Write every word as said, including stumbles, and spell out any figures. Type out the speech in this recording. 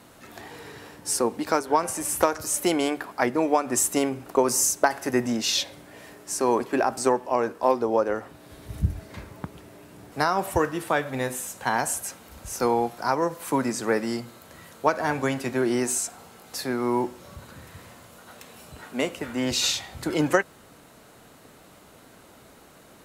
So because once it starts steaming, I don't want the steam goes back to the dish. So it will absorb all, all the water. Now forty-five minutes passed, so our food is ready. What I'm going to do is to make a dish to invert